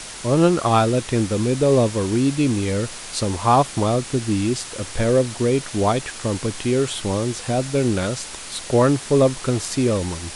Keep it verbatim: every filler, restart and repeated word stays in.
On an islet in the middle of a reedy mere, some half mile to the east, a pair of great white trumpeter swans had their nest, scornful of concealment.